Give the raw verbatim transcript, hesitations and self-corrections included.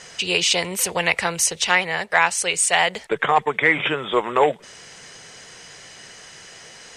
negotiations when it comes to China, Grassley said. The complications of no